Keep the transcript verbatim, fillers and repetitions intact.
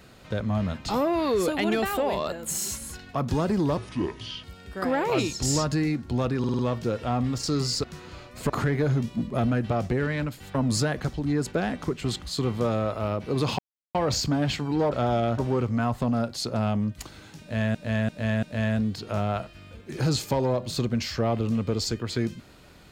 that moment. Oh, so and your thoughts? I bloody loved it. Great. Great. I bloody, bloody loved it. Um, this is from Kreger, who uh, made Barbarian from Zach a couple of years back, which was sort of a, uh, it was a horror smash, a lot uh, of word of mouth on it, um, and and and, and uh, his follow-up sort of been shrouded in a bit of secrecy.